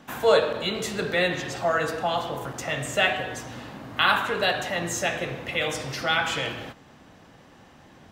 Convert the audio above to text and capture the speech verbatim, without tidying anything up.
Foot into the bench as hard as possible for ten seconds. After that ten second Pales contraction,